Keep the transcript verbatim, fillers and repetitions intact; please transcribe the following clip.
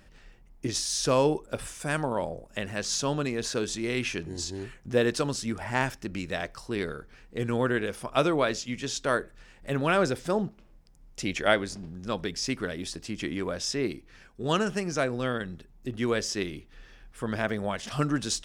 is so ephemeral and has so many associations mm-hmm. that it's almost, you have to be that clear in order to, otherwise you just start. And when I was a film teacher, I was no big secret, I used to teach at U S C. One of the things I learned at U S C from having watched hundreds of